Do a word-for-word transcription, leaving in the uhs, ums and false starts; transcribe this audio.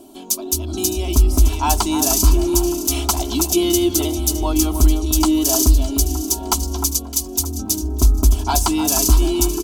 But let me hear you say, I say that G, now you get it, man, boy, you're freaky, that G. I say that G.